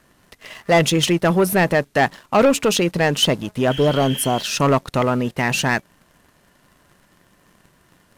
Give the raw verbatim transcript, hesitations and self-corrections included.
Lencsés Rita hozzátette, a rostos étrend segíti a bélrendszer salaktalanítását.